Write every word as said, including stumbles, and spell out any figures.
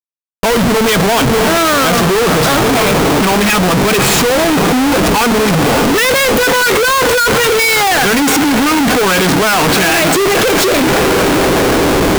Oh, you only have one. That's a roller coaster. Okay. You only have one, but it's so cool, it's unbelievable. There needs to be more gloves up in here! There needs to be room for it as well, Chad. Alright, to the kitchen!